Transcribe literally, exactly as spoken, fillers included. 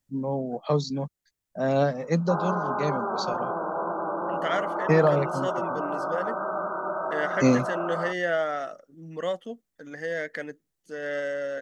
وحزنه. آه، ادى دور جامد بصراحة. انت عارف ايه ايه اللي كان رأيك انت؟ صادم بالنسبة لي؟ آه، ايه. حتة ان هي مراته اللي هي كانت